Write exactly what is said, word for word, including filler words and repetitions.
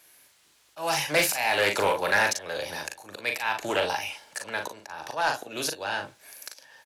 โอ้ยไม่แฟร์เลยโกรธหัวหน้าจังเลยนะแต่คุณก็ไม่กล้าพูดอะไรก้มหน้าก้มตาเพราะว่าคุณรู้สึกว่า